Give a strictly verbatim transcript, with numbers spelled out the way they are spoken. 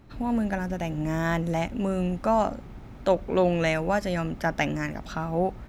เพราะว่ามึงกำลังจะแต่งงานและมึงก็ตกลงแล้วว่าจะยอมจะแต่งงานกับเขา